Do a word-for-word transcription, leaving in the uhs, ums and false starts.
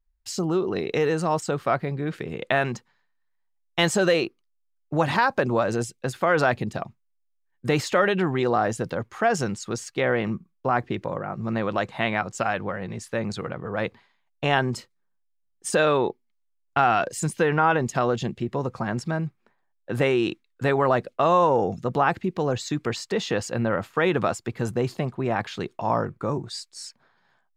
Absolutely. It is all so fucking goofy. And and so they, what happened was, as, as far as I can tell, they started to realize that their presence was scaring Black people around when they would like hang outside wearing these things or whatever, right? And so uh, since they're not intelligent people, the Klansmen, they they were like, oh, the Black people are superstitious and they're afraid of us because they think we actually are ghosts.